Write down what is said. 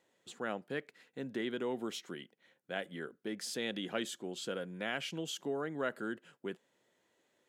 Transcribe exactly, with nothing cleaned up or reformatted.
round pick in David Overstreet. That year, Big Sandy High School set a national scoring record with